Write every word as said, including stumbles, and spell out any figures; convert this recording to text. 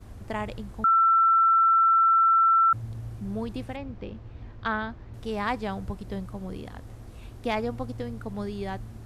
entrar en muy diferente a que haya un poquito de incomodidad. Que haya un poquito de incomodidad